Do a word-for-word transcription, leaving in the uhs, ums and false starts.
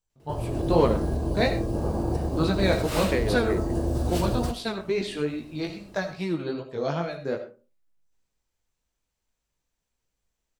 constructora, ¿ok? Entonces, mira, como, okay, es, un okay. como esto es un servicio y, y es intangible lo que vas a vender,